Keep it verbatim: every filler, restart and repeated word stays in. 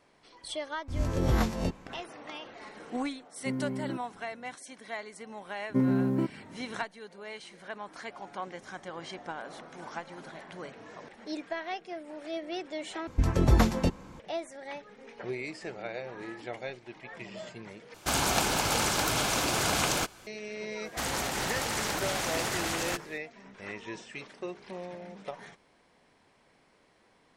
Sur Radio deux. Est-ce vrai? Oui, c'est totalement vrai. Merci de réaliser mon rêve. Euh, vive Radio Douai. Je suis vraiment très contente d'être interrogée par, pour Radio Douai. Il paraît que vous rêvez de chanter. Est-ce vrai? Oui, c'est vrai. Oui, j'en rêve depuis que je suis né. Et je suis dans Radio Douai et je suis trop content.